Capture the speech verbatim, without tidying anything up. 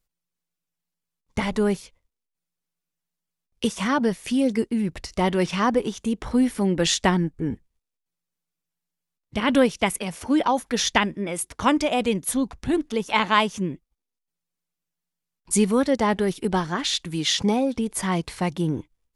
Dadurch. Ich habe viel geübt, dadurch habe ich die Prüfung bestanden. Dadurch, dass er früh aufgestanden ist, konnte er den Zug pünktlich erreichen. Sie wurde dadurch überrascht, wie schnell die Zeit verging.